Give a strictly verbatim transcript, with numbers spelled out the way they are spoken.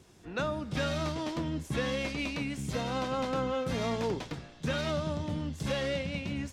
No, don't say sorrow. Don't say